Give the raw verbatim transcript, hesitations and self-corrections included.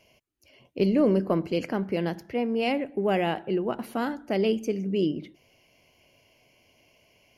Illum ikompli l-Kampjonat Premier wara l-waqfa tal-Għid il-Kbir.